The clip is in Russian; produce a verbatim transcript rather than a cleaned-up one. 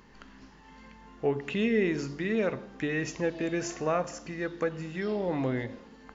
окей сбер песня переславские подъемы.